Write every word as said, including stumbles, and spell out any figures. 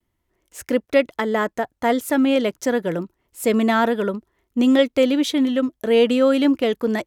scripted അല്ലാത്ത തത്സമയ ലെക്ചറുകളും സെമിനാറുകളും നിങ്ങൾ ടെലിവിഷനിലും റേഡിയോയിലും കേൾക്കുന്ന